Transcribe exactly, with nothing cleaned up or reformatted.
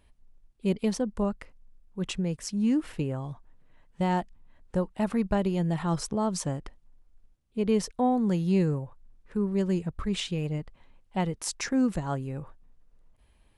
It is a book which makes you feel that though everybody in the house loves it, it is only you who really appreciate it at its true value.